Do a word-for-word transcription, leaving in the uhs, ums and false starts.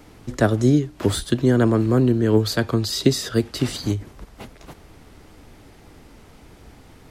Tardy pour soutenir l'amendement numéro cinquante-six rectifié.